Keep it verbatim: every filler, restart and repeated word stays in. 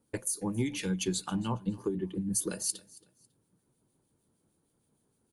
Sects or new churches are not included in this list.